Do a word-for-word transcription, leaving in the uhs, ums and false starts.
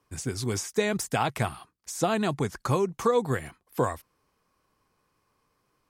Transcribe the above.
This is with Stamps dot com. Sign up with code PROGRAM for our